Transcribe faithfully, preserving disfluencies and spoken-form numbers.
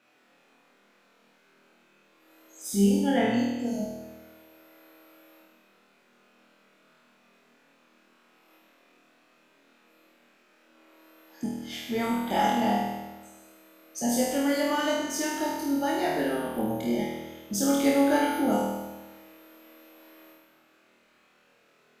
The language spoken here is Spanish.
Sí, no la he visto. Voy a buscarla. O sea, siempre me ha llamado la atención Castlevania, pero como que no sé por qué nunca lo he jugado.